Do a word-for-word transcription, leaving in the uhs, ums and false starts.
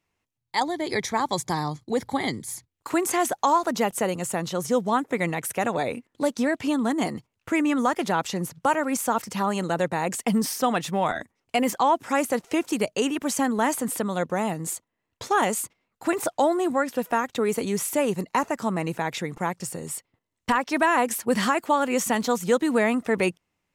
Elevate your travel style with Quince. Quince has all the jet-setting essentials you'll want for your next getaway, like European linen, premium luggage options, buttery soft Italian leather bags, and so much more. And is all priced at fifty to eighty percent less than similar brands. Plus, Quince only works with factories that use safe and ethical manufacturing practices. Pack your bags with high-quality essentials you'll be wearing for vacation.